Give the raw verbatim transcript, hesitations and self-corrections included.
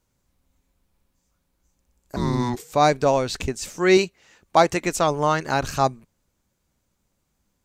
Um, five dollars kids free. Buy tickets online at Chab.